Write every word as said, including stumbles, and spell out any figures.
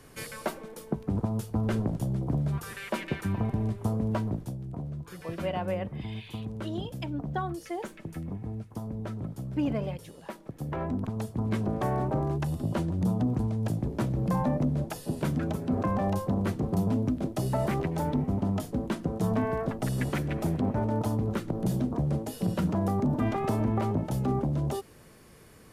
Volver a ver. Y entonces, pídele ayuda.